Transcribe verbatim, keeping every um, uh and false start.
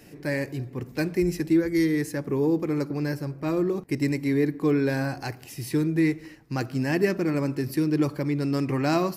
Esta importante iniciativa que se aprobó para la comuna de San Pablo, que tiene que ver con la adquisición de maquinaria para la mantención de los caminos no enrolados.